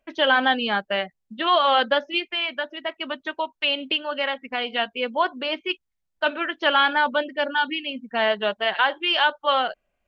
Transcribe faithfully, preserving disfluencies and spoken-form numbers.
चलाना नहीं आता है। जो अ, दसवीं से दसवीं तक के बच्चों को पेंटिंग वगैरह सिखाई जाती है, बहुत बेसिक कंप्यूटर चलाना बंद करना भी नहीं सिखाया जाता है आज भी। आप